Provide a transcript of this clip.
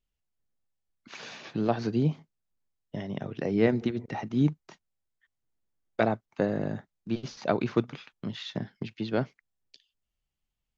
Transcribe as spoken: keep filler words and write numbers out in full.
في اللحظة دي يعني، أو الأيام دي بالتحديد، بلعب آه، بيس أو إي فوتبول، مش مش بيس بقى.